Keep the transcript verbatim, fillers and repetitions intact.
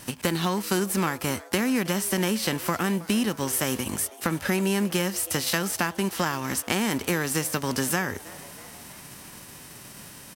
Then Whole Foods Market. They're your destination for unbeatable savings, from premium gifts to show-stopping flowers and irresistible dessert.